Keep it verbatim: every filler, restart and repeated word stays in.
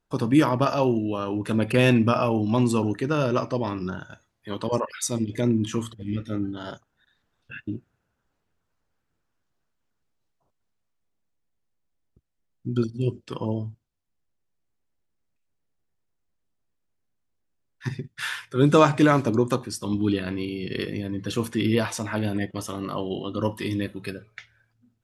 كطبيعة بقى و- وكمكان بقى ومنظر وكده، لا طبعا آه، يعتبر أحسن مكان شفته عامة. آه، بالظبط اه. طب انت بقى احكي لي عن تجربتك في اسطنبول، يعني يعني انت شفت ايه احسن حاجة هناك مثلا، او جربت ايه هناك وكده؟